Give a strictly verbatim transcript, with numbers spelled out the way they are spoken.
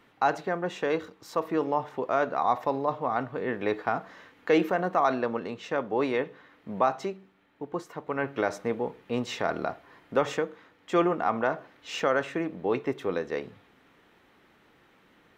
আজকে আমরা শেখ সফিউল্লাহ ফুয়াদ আফাল্লাহু আনহু এর লেখা কাইফা নাতাআল্লামুল ইনশা বইয়ের বাচিক উপস্থাপনার ক্লাস নেব ইনশাআল্লাহ। দর্শক, চলুন আমরা সরাসরি বইতে চলে যাই।